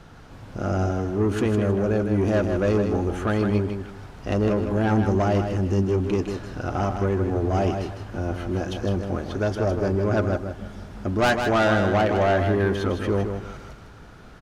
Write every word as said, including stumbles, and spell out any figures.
uh, roofing or whatever you have available, the framing, and it'll ground the light, and then you'll get uh, operable light uh, from that standpoint. So that's what I've done. You'll have a, a black wire and a white wire here, so if you'll